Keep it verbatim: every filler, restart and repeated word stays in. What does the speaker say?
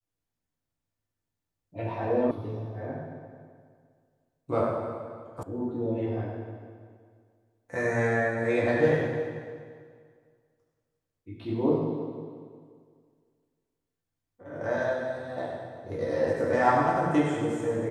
الحياة قصدك الحياة. لا. قول كده أي حاجة. آه هي أداة. الكيبورد. آه هي هي عامة تمشي بس.